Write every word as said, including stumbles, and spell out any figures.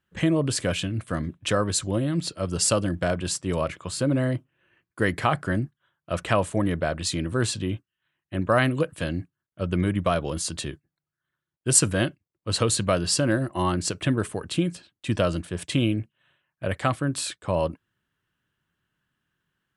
Panel discussion from Jarvis Williams of the Southern Baptist Theological Seminary, Greg Cochran of California Baptist University, and Brian Litfin of the Moody Bible Institute. This event was hosted by the Center on September fourteenth, two thousand fifteen, at a conference called